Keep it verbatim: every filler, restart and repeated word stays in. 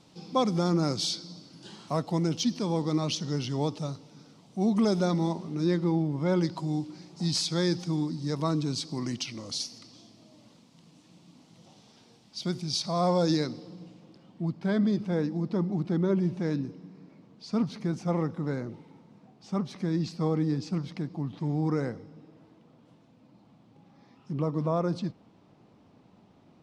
bar danas, ako ne čitavoga našega života, ugledamo na njegovu veliku i svetu evanđelsku ličnost. Sveti Sava je utemitelj, utemeljitelj srpske crkve, srpske istorije i srpske kulture. I blagodareći